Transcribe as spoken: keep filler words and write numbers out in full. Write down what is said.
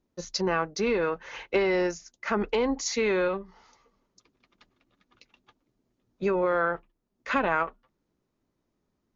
to now do is come into your cutout